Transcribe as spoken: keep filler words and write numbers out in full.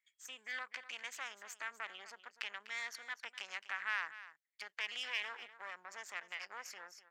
Si lo que tienes ahí no es tan valioso, ¿por qué no me das una pequeña tajada? Yo te libero y podemos hacer negocios.